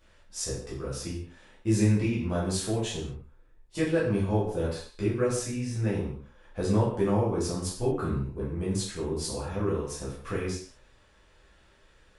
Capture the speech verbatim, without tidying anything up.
said Debrassi, is indeed my misfortune. Yet let me hope that Debrassi's name has not been always unspoken when minstrels or heralds have praised